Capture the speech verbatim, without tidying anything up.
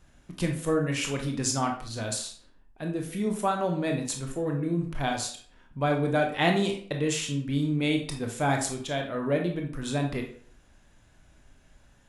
can furnish what he does not possess, and the few final minutes before noon passed by without any addition being made to the facts which had already been presented,